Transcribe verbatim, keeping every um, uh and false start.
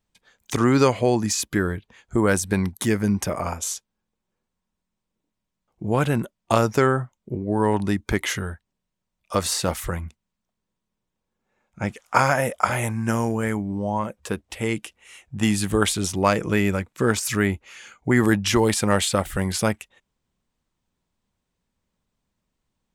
through the Holy Spirit who has been given to us. What an otherworldly picture of suffering. Like, I, I in no way want to take these verses lightly. Like verse three, we rejoice in our sufferings. Like,